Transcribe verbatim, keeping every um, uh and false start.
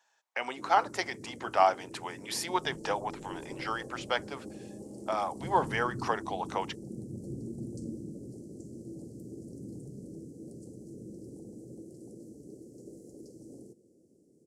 And when you kind of take a deeper dive into it and you see what they've dealt with from an injury perspective, uh, we were very critical of Coach.